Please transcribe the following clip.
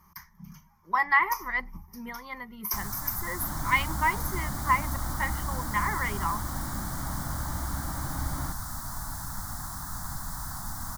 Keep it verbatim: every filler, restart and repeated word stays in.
when I have read a million of these sentences, I am going to play the professional narrator.